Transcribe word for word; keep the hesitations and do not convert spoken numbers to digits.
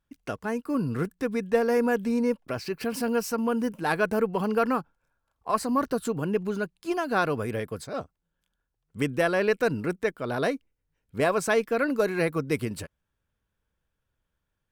तपाईँको नृत्य विद्यालयमा दिइने प्रशिक्षणसँग सम्बन्धित लागतहरू वहन गर्न असमर्थ छु भन्ने बुझ्न किन गाह्रो भइरहेको छ? विद्यालयले त नृत्य कलालाई व्यावसायीकरण गरिरहेको देखिन्छ।